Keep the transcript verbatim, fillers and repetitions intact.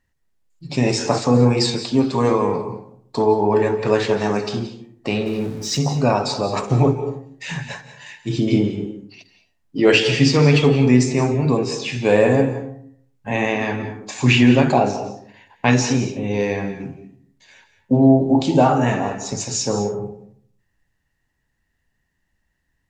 Que nem você tá falando isso aqui, eu tô, eu tô olhando pela janela aqui, tem cinco gatos lá na rua. E, e eu acho que dificilmente algum deles tem algum dono. Se tiver, é, fugiram da casa. Mas assim, é, o, o que dá, né, a sensação.